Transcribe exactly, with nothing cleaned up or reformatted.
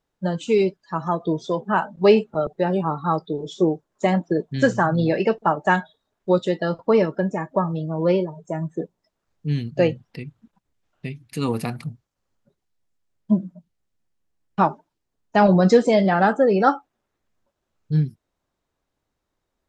能去好好读书的话，为何不要去好好读书？这样子至少你有一个保障，嗯、我觉得会有更加光明的未来。这样子，嗯，对对对，这个我赞同。嗯，好，那我们就先聊到这里咯。嗯。